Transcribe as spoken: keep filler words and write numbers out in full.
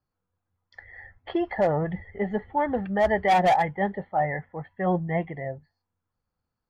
Key code is a form of metadata identifier for film negatives.